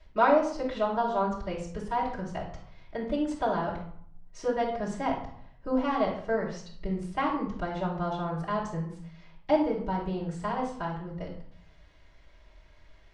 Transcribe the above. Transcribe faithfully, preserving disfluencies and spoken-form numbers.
Marius took Jean Valjean's place beside Cosette, and things fell out, so that Cosette, who had at first been saddened by Jean Valjean's absence, ended by being satisfied with it.